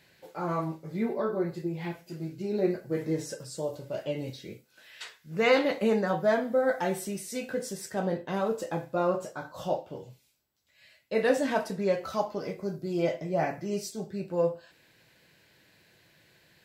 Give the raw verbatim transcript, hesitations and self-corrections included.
um, you are going to be have to be dealing with this sort of an energy. Then in November, I see secrets is coming out about a couple. It doesn't have to be a couple. It could be, yeah, these two people.